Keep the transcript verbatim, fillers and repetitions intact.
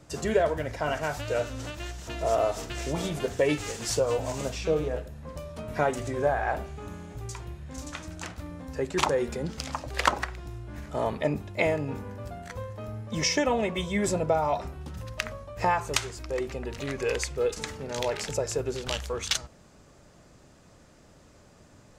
To do that, we're going to kind of have to uh, weave the bacon. So I'm going to show you how you do that. Take your bacon, um, and and you should only be using about half of this bacon to do this. But you know, like since I said this is my first time.